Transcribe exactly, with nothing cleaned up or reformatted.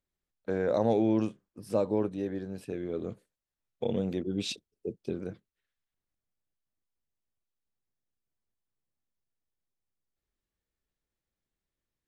Ee, ama Uğur Zagor diye birini seviyordu. Onun gibi bir şey hissettirdi.